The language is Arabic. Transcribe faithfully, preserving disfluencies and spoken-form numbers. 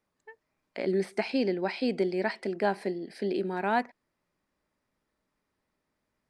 المستحيل الوحيد اللي راح تلقاه في ال في الإمارات.